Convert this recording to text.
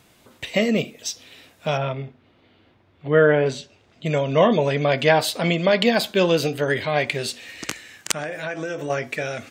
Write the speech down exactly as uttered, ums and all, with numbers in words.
pennies. Um, whereas, you know, normally my gas, I mean, my gas bill isn't very high because I, I live like, uh,